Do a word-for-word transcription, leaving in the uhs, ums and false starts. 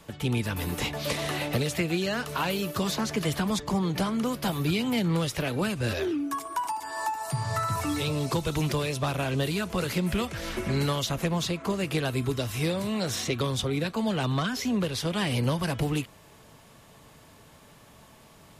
tímidamente. En este día hay cosas que te estamos contando también en nuestra web. En cope.es barra Almería, por ejemplo, nos hacemos eco de que la Diputación se consolida como la más inversora en obra pública